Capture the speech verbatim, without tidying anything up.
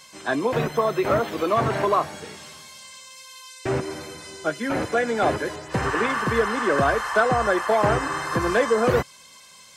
and moving toward the Earth with enormous velocity. A huge flaming object, believed to be a meteorite, fell on a farm in the neighborhood of